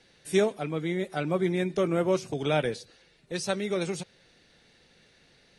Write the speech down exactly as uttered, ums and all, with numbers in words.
Al, movi al movimiento Nuevos Juglares. Es amigo de sus